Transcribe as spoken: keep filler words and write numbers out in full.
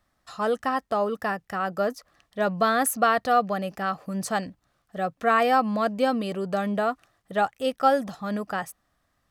हल्का तौलका कागज र बाँसबाट बनेका हुन्छन् र प्रायः मध्य मेरुदण्ड र एकल धनुका साथ।